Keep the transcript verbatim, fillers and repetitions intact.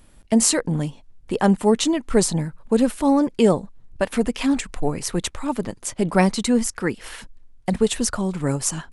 And certainly, the unfortunate prisoner would have fallen ill but for the counterpoise which Providence had granted to his grief, and which was called Rosa.